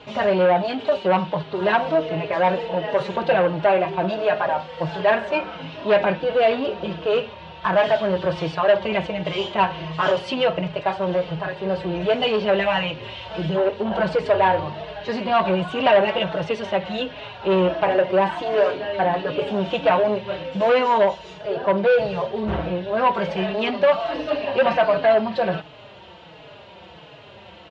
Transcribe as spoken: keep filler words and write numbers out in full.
Este relevamiento se van postulando, tiene que haber, por supuesto, la voluntad de la familia para postularse, y a partir de ahí es que arranca con el proceso. Ahora usted le hacía una entrevista a Rocío, que en este caso donde está haciendo su vivienda, y ella hablaba de, de un proceso largo. Yo sí tengo que decir, la verdad, que los procesos aquí, eh, para lo que ha sido, para lo que significa un nuevo eh, convenio, un eh, nuevo procedimiento, hemos acortado mucho los